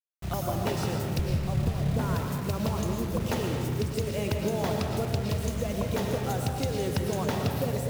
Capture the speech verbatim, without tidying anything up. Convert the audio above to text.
of a nation, a man died. Now Martin Luther King is dead and gone, but the message that he gave to us still is gone. Better